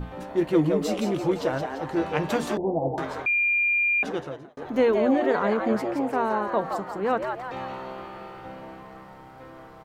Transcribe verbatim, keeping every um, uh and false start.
이렇게 움직임이 보이지 않, 그 안철수 후보는 아직 네, 오늘은 아예 공식 행사가 없었고요.